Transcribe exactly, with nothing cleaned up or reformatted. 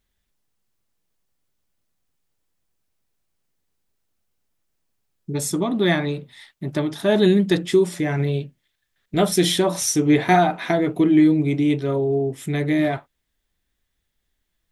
بس برضو يعني انت متخيل ان انت تشوف يعني نفس الشخص بيحقق حاجة كل يوم جديدة وفي نجاح.